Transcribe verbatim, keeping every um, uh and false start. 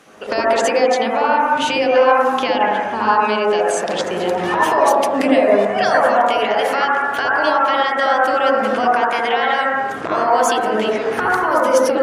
Câștigă cineva și el chiar a meritat să câștige. A fost greu. Nu foarte greu, de fapt. Acum, pe la a doua tură, după catedrală, am obosit un pic. A fost destul